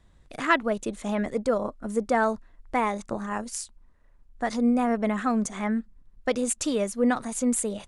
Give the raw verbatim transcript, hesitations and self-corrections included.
It had waited for him at the door of the dull, bare little house, but had never been a home to him. But his tears were not let him see it.